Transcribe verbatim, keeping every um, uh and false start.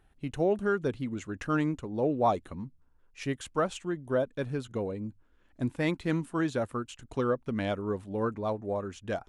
He told her that he was returning to Low Wycombe. She expressed regret at his going, and thanked him for his efforts to clear up the matter of Lord Loudwater's death.